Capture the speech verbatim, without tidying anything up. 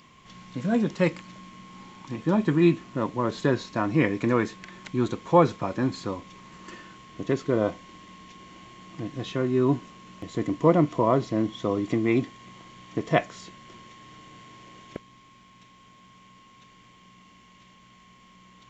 If you like to take, if you like to read uh, what it says down here, you can always use the pause button. So we're just gonna I'll show you, so you can put on pause, and so you can read the text.